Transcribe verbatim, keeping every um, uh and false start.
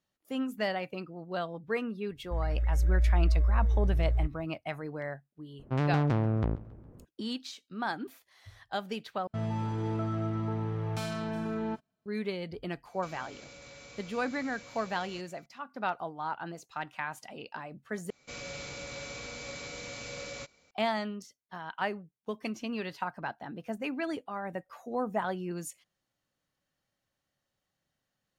things that I think will bring you joy as we're trying to grab hold of it and bring it everywhere we go. Each month of the twelve rooted in a core value. The Joybringer core values I've talked about a lot on this podcast. I, I present and uh, I will continue to talk about them because they really are the core values